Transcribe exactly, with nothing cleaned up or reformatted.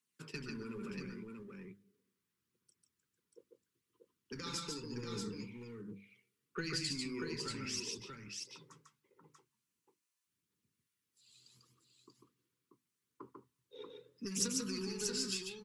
him and went away. And went away. The gospel of the gospel of the Lord. Praise, praise to you, praise to you, O Christ. In some of the oldest